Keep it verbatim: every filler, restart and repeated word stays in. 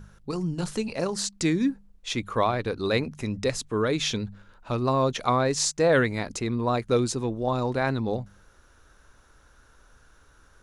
"Will nothing else do?" she cried at length in desperation, her large eyes staring at him like those of a wild animal.